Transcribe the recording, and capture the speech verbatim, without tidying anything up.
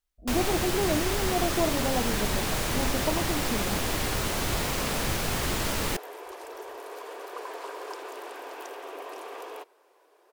Yo, por ejemplo, de niño no recuerdo ir a la biblioteca. No sé cómo funciona.